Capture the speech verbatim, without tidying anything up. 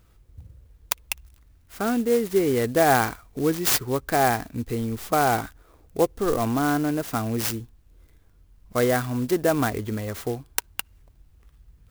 Founders day yɛ da a wɔdze si hɔ kaa mpanyimfo a wɔper ɔman no ne fawodzi. Ɔyɛ ahomgye da ma edwumayɛfo.